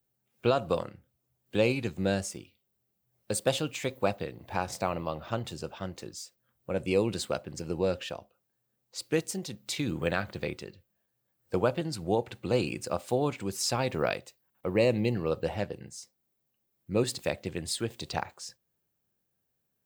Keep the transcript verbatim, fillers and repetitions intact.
Bloodborne, Blade of Mercy. A special trick weapon passed down among hunters of hunters, one of the oldest weapons of the workshop. Splits into two when activated. The weapon's warped blades are forged with siderite, a rare mineral of the heavens. Most effective in swift attacks.